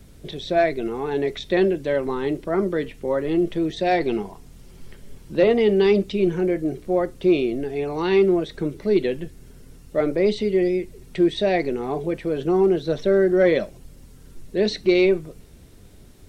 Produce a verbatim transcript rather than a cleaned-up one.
to Saginaw and extended their line from Bridgeport into Saginaw. Then in nineteen fourteen, a line was completed from Bay City to Saginaw, which was known as the Third Rail. This gave